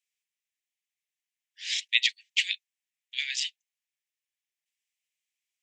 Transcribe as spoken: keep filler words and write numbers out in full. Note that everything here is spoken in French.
Mais du coup, tu vois, ouais, vas-y.